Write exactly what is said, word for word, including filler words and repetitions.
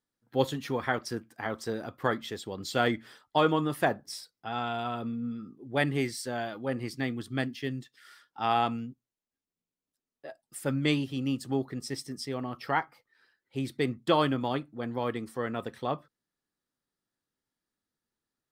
wasn't sure how to how to approach this one, so I'm on the fence. Um, when his uh, when his name was mentioned, um, for me, he needs more consistency on our track. He's been dynamite when riding for another club.